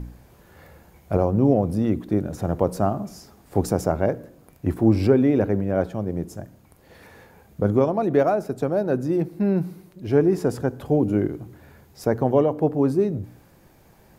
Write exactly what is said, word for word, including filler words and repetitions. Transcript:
Alors nous, on dit, écoutez, ça n'a pas de sens, il faut que ça s'arrête, il faut geler la rémunération des médecins. Bien, le gouvernement libéral, cette semaine, a dit, hum, geler, ça serait trop dur. C'est qu'on va leur proposer